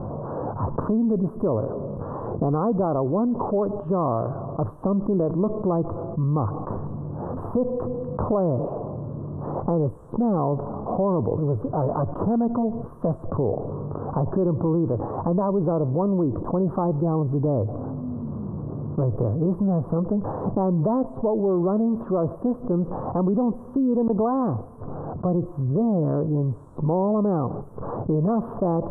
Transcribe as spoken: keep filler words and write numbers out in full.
I cleaned the distiller, and I got a one-quart jar of something that looked like muck, thick clay, and it smelled horrible. It was a, a chemical cesspool. I couldn't believe it. And that was out of one week, twenty-five gallons a day. Right there. Isn't that something? And that's what we're running through our systems, and we don't see it in the glass. But it's there in small amounts, enough that